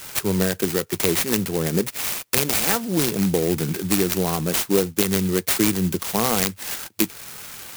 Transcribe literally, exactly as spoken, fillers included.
to America's reputation and to our image? And have we emboldened the Islamists who have been in retreat and decline?